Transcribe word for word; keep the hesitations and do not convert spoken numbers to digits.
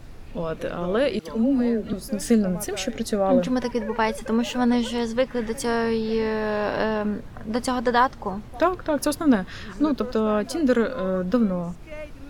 От, але і тому ми ну, сильно над цим ще працювали. Чому так відбувається? Тому що вони ж звикли до цієї, до цього додатку? Так, так, це основне. Ну, тобто Tinder давно